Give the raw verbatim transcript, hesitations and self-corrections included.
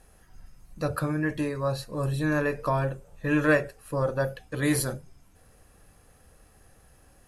The community was originally called Hildreth for that reason.